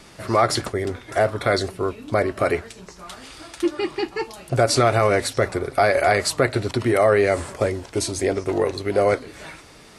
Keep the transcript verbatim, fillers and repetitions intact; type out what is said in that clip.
From OxiClean, advertising for Mighty Putty. That's not how I expected it. I, I expected it to be R E M playing This Is the End of the World as We Know It.